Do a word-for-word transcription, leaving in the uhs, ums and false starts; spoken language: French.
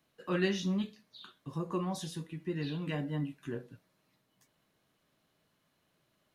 Olejnik recommence à s'occuper des jeunes gardiens du club.